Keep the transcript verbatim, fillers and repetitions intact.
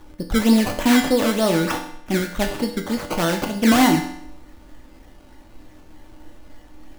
The prisoner's counsel arose and requested the discharge of the man.